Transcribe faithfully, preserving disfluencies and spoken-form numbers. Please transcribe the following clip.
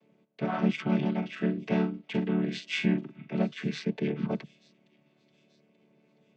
The hydroelectric dam generates cheap electricity for the